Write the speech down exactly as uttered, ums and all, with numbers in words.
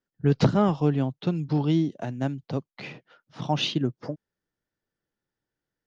Le train reliant Thonburi à Namtok franchit le pont.